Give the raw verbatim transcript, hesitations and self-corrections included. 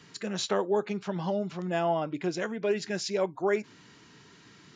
is going to start working from home from now on because everybody's going to see how great